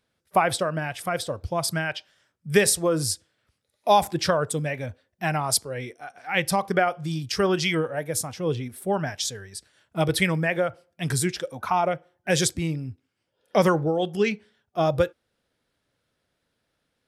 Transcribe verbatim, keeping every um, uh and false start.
five-star match, five-star plus match. This was off the charts, Omega and Ospreay. I, I talked about the trilogy, or I guess not trilogy, four-match series uh, between Omega and Kazuchika Okada as just being otherworldly. Uh, but